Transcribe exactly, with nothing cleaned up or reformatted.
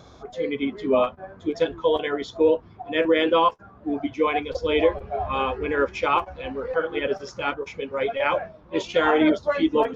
opportunity to uh, to attend culinary school. And Ed Randolph, who will be joining us later, uh, winner of CHOP, and we're currently at his establishment right now. His charity was to feed local